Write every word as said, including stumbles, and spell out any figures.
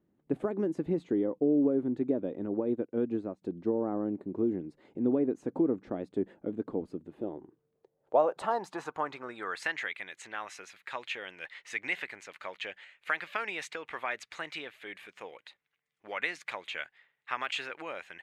The fragments of history are all woven together in a way that urges us to draw our own conclusions, in the way that Sokurov tries to over the course of the film. While at times disappointingly Eurocentric in its analysis of culture and the significance of culture, Francophonia still provides plenty of food for thought. What is culture? How much is it worth, and